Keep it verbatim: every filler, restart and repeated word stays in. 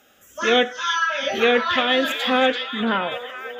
Your, your time starts now.